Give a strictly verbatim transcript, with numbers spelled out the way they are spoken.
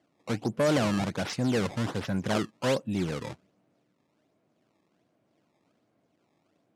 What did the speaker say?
Ocupó la demarcación de defensa central o líbero.